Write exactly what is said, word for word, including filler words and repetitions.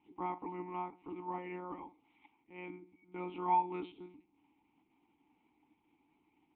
proper limb lock for the right arrow. And those are all listed